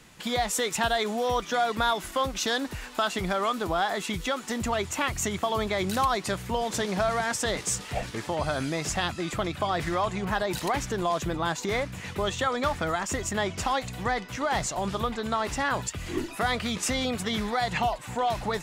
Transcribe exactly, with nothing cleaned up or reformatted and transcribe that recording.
Essex had a wardrobe malfunction, flashing her underwear as she jumped into a taxi following a night of flaunting her assets. Before her mishap, the twenty-five-year-old, who had a breast enlargement last year, was showing off her assets in a tight red dress on the London night out. Frankie teamed the red-hot frock with